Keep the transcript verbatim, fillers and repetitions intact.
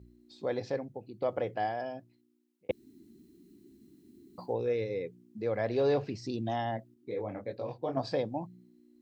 suele ser un poquito apretada de, de horario de oficina, que bueno, que todos conocemos,